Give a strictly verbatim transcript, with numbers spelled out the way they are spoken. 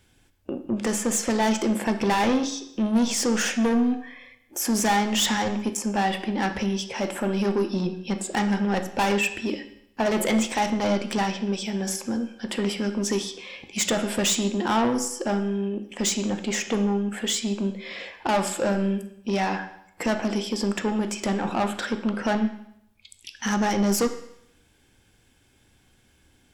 dass es vielleicht im Vergleich nicht so schlimm zu sein scheint, wie zum Beispiel eine Abhängigkeit von Heroin. Jetzt einfach nur als Beispiel. Aber letztendlich greifen da ja die gleichen Mechanismen. Natürlich wirken sich die Stoffe verschieden aus, ähm, verschieden auf die Stimmung, verschieden auf ähm, ja, körperliche Symptome, die dann auch auftreten können. Aber in der Sub